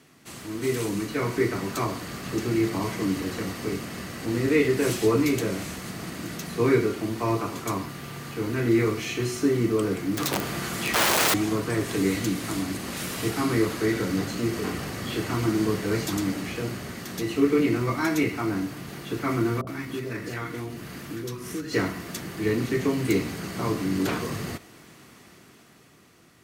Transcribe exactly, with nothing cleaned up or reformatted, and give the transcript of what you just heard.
我们为了我们教会祷告，求主你保守你的教会。我们也为着在国内的所有的同胞祷告，就那里有十四亿多的人口，能够再次怜悯他们，给他们有回转的机会，使他们能够得享永生。也求主你能够安慰他们，使他们能够安居在家中，能够思想人之终点到底如何。